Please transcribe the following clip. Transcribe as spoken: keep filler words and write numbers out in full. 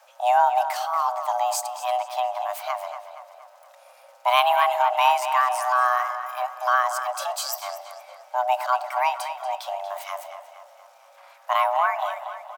You will be called the least in the kingdom of heaven. But anyone who obeys God's law, laws and teaches them will be called great in the kingdom of heaven. But I warn you